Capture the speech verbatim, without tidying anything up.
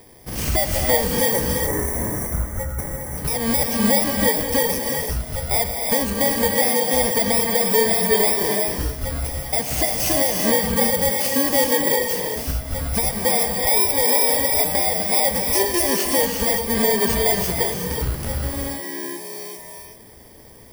Have